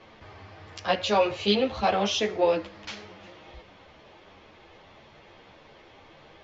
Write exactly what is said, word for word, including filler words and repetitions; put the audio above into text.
О чем фильм «Хороший год»?